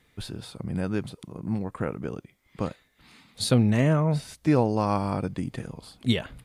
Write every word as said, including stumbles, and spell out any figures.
I mean, that gives more credibility, but so now still a lot of details. Yeah.